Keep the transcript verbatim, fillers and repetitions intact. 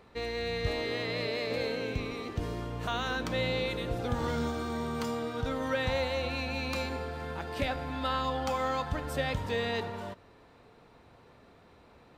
I made it through the rain. I kept my world protected.